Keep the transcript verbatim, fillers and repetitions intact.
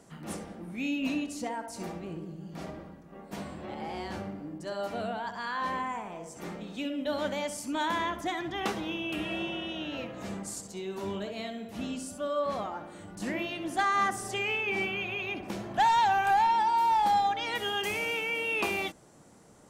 reach out to me, and other eyes, you know they smile tenderly. Still in peaceful dreams I see the road it leads.